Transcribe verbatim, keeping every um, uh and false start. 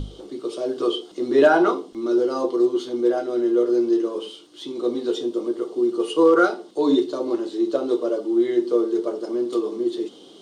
Los picos altos en verano. Maldonado produce en verano en el orden de los cinco mil doscientos metros cúbicos hora. Hoy estamos necesitando para cubrir todo el departamento dos mil seiscientos.